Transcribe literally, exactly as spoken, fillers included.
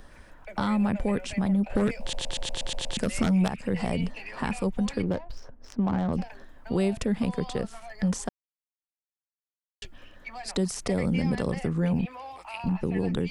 Ah, my porch, my new porch. She flung back her head, half opened her lips, smiled, waved her handkerchief, and stood still in the middle of the room, bewildered.